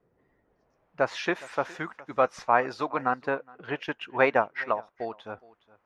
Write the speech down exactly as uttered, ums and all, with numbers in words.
Das Schiff verfügt über zwei sogenannte Rigid-Raider-Schlauchboote.